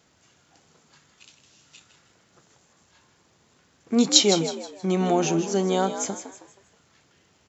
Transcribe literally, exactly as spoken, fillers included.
Ничем не можем заняться.